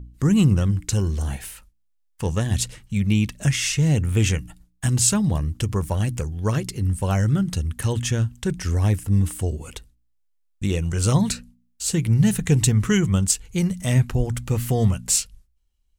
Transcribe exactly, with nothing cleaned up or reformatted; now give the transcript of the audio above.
bringing them to life. For that, you need a shared vision and someone to provide the right environment and culture to drive them forward. The end result? Significant improvements in airport performance.